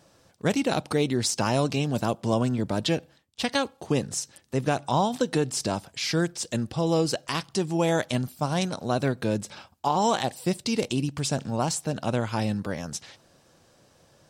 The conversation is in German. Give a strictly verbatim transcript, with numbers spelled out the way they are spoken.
Ready to upgrade your style game without blowing your budget? Check out Quince. They've got all the good stuff, shirts and polos, activewear, and fine leather goods, all at fifty to eighty percent less than other high-end brands.